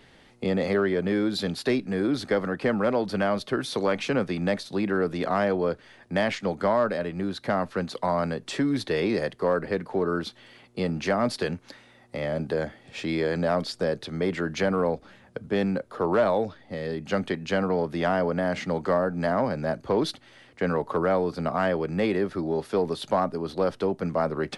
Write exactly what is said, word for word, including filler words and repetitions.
In area news and state news, Governor Kim Reynolds announced her selection of the next leader of the Iowa National Guard at a news conference on Tuesday at Guard headquarters in Johnston. And uh, she announced that Major General Ben Correll, Adjutant General of the Iowa National Guard now in that post. General Correll is an Iowa native who will fill the spot that was left open by the retired